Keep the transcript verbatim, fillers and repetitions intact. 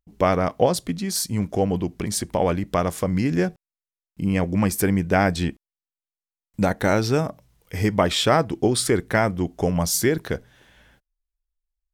para hóspedes e um cômodo principal ali para a família. Em alguma extremidade da casa, rebaixado ou cercado com uma cerca,